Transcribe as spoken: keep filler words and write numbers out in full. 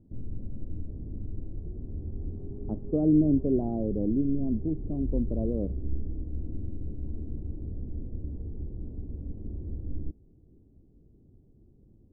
Actualmente la aerolínea busca un comprador.